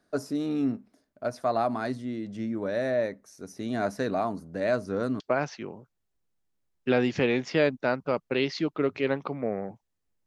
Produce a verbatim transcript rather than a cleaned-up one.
Assim, a se falar mais de, de U X, assim, há, sei lá, uns dez anos. Espacio. La diferencia en tanto a precio creo que eran como